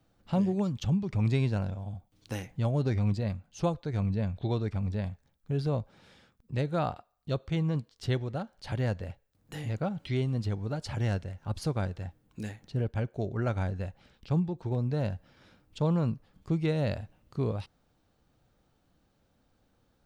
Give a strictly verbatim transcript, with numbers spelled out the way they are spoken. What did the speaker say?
한국은 네. 전부 경쟁이잖아요. 네. 영어도 경쟁, 수학도 경쟁, 국어도 경쟁. 그래서 내가 옆에 있는 쟤보다 잘해야 돼. 네. 내가 뒤에 있는 쟤보다 잘해야 돼. 앞서가야 돼. 네. 쟤를 밟고 올라가야 돼. 전부 그건데 저는 그게 그